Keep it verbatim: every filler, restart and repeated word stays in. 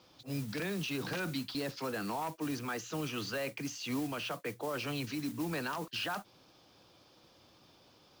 um grande hub que é Florianópolis, mas São José, Criciúma, Chapecó, Joinville e Blumenau já